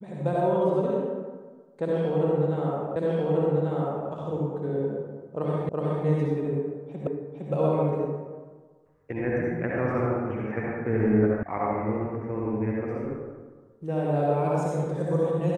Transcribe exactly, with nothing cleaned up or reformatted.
بحبها أوي وأنا صغير. كان حوار إن أنا كان حوار إن أنا أخرج، آه، أروح أروح النادي وكده. بحب بحب أوي أعمل كده. النادي، انت مثلا مش بتحب عربيات التسوق ديت مثلا؟ لا لا، بالعكس، أنا كنت بحب أروح النادي.